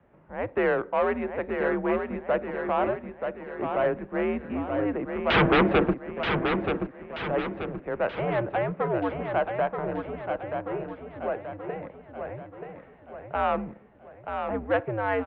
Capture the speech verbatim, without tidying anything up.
Right? They're already a secondary waste recycled product. They biodegrade easily. They provide waste service. I care about. And I am from a working class background. Working class background. What? Um, I recognize